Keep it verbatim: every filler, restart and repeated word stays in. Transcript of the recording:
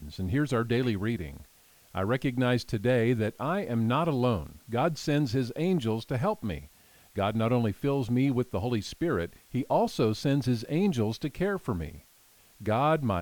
And here's our daily reading. I recognize today that I am not alone. God sends His angels to help me. God not only fills me with the Holy Spirit, He also sends His angels to care for me. God, my